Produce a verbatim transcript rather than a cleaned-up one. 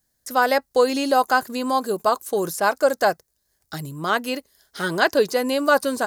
वाले पयलीं लोकांक विमो घेवपाक फोर्सार करतात आनी मागीर हांगां थंयचे नेम वाचून सांगतात.